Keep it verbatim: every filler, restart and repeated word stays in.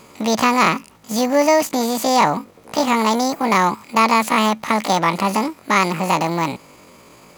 बिथाङा जिगुजौ स्निजिसेआव थैखांनायनि उनाव दादा साहेब फाल्के बान्थाजों मान होजादोंमोन।